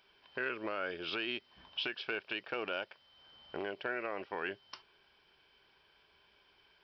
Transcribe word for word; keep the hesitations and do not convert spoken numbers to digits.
Here's my Z six fifty Kodak. I'm going to turn it on for you.